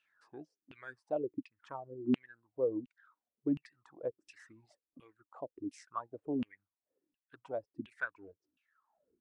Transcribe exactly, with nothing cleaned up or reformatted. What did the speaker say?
the most delicate and charming women in the world, went into ecstasies over couplets like the following, addressed to the Federate.